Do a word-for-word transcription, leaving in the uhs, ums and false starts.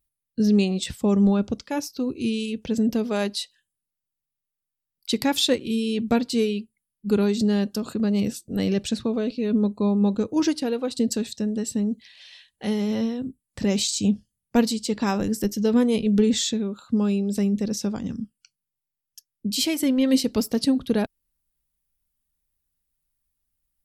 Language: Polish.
zmienić formułę podcastu i prezentować ciekawsze i bardziej groźne, to chyba nie jest najlepsze słowo, jakie mogę, mogę użyć, ale właśnie coś w ten deseń e, treści. Bardziej ciekawych zdecydowanie i bliższych moim zainteresowaniom. Dzisiaj zajmiemy się postacią, która